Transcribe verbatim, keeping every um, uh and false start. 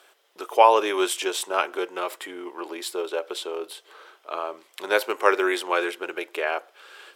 the quality was just not good enough to release those episodes. Um, and that's been part of the reason why there's been a big gap.